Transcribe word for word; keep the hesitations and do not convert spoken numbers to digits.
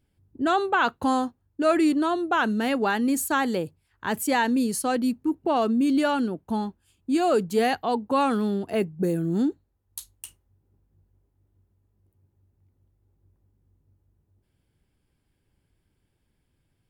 Nọ́mbà kan lórí nọ́mbà mẹ́wàá nísàlẹ̀ àti àmì ìṣòdípòpọ̀ mílíọ̀nù kan yóò jẹ́ ọgọ́rùn-ún ẹgbẹ̀rún.